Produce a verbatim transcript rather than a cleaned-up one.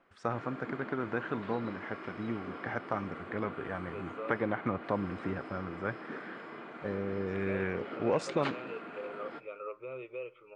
نفسها، فانت كده كده داخل ضامن الحته دي، وكحته عند الرجاله ب- يعني محتاجه ان احنا نطمن فيها، فاهم ازاي؟ اه، فاهم. واصلا. وكمان ال... يعني ربنا بيبارك في